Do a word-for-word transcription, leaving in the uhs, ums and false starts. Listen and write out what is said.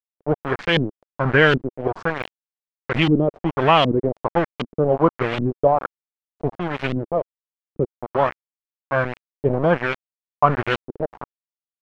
with the assembly, and there he will finish. But he would not speak aloud against the host of Colonel Woodville and his daughter, since he was in his house, such as one, and, in a measure, under their protection.